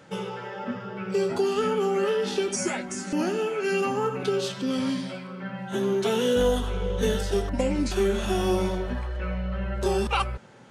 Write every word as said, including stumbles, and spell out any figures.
Your glamorous sex, wear it on display. And I know it took me to help.